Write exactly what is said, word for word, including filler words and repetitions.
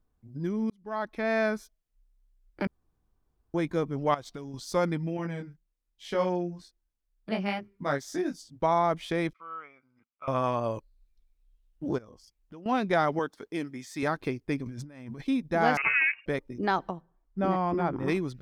news broadcasts. Wake up and watch those Sunday morning shows. Mm-hmm. Like since Bob Schaefer and uh, who else? The one guy worked for N B C. I can't think of his name, but he died. No, no, no, not that. He was